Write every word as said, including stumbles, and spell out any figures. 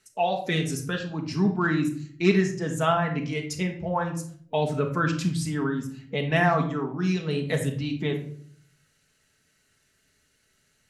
offense, especially with Drew Brees, it is designed to get ten points off of the first two series, and now you're reeling as a defense.